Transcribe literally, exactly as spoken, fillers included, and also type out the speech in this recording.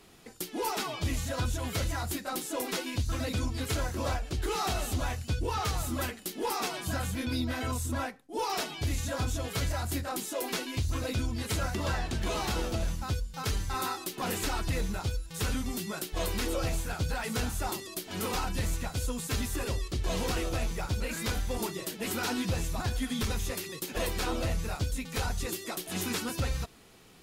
Když dělám show, zaťáci tam jsou, není plnej důrky takhle. Smack, smack, zazvím mý jméno Smack. Když dělám show, zaťáci tam jsou, není plnej důrky takhle. A padesát jedna, sleduj movement, něco extra, Dryman Sound. Nová deska, sousedí sedou, volej penga, nejsme v pohodě, nejsme ani bezva, kylíme všechny, retra metra, třikrát čestka, přišli jsme z pekla.